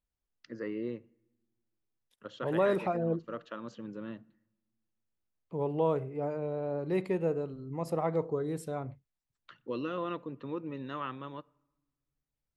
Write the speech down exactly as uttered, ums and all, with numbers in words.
زي ايه؟ رشح لي والله حاجه الحق. كده، ما اتفرجتش على مصري من زمان. والله يعني آه، ليه كده؟ ده مصر حاجة كويسة يعني. والله وانا كنت مدمن نوعا ما مط...